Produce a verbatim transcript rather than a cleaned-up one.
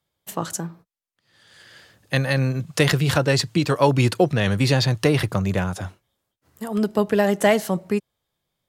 wachten. En, en tegen wie gaat deze Peter Obi het opnemen? Wie zijn zijn tegenkandidaten? Ja, om de populariteit van Peter